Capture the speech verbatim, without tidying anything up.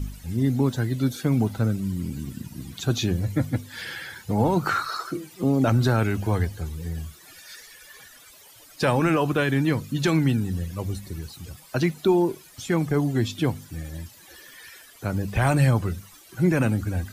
이 뭐 자기도 수영 못하는 처지에 어, 그, 어, 남자를 구하겠다고. 예. 자, 오늘 러브다이리는요 이정민님의 러브스토리였습니다. 아직도 수영 배우고 계시죠? 네. 다음에 대한해협을 횡단하는 그날.